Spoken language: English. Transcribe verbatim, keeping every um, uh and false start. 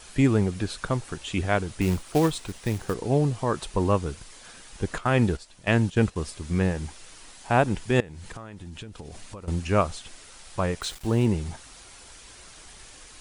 feeling of discomfort she had at being forced to think her own heart's beloved, the kindest and gentlest of men, hadn't been kind and gentle, but unjust, by explaining